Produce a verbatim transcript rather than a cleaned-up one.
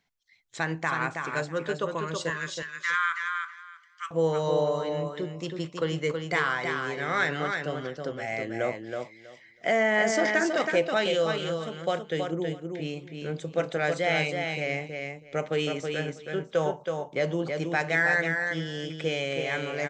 Fantastica, soprattutto conoscere la città proprio in tutti i piccoli dettagli, no? È molto molto bello. Eh, soltanto che poi io non sopporto i gruppi, non sopporto la gente, proprio i- soprattutto gli adulti paganti che hanno le